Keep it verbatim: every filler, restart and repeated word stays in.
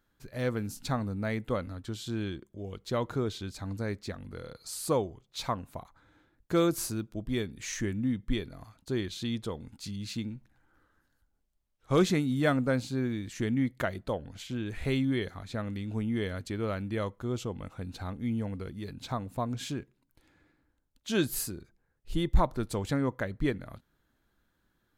Evans 唱的那一段啊，就是我教课时常在讲的 soul 唱法，歌词不变，旋律变啊，这也是一种即兴。和弦一样，但是旋律改动，是黑乐啊，像灵魂乐啊、节奏蓝调歌手们很常运用的演唱方式。至此 Hip Hop 的走向又改变了。